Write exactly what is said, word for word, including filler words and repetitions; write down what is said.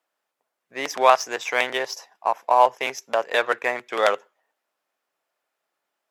This was the strangest of all things that ever came to earth.